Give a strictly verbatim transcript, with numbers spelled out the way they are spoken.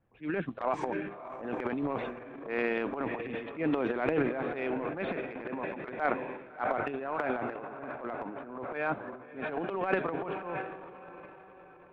posible. Es un trabajo en el que venimos eh, bueno, pues insistiendo desde la NEF desde hace unos meses, que queremos completar a partir de ahora en las negociaciones con la Comisión Europea. Y en segundo lugar he propuesto